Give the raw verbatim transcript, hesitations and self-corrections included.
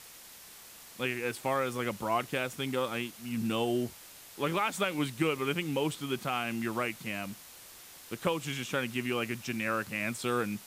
Like, as far as, like, a broadcast thing goes, I, you know, like, last night was good, but I think most of the time, you're right, Cam, the coach is just trying to give you, like, a generic answer, and